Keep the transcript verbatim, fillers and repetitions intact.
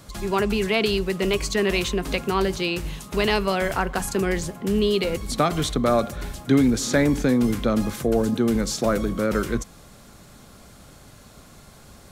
We want to be ready with the next generation of technology whenever our customers need it. It's not just about doing the same thing we've done before and doing it slightly better. It's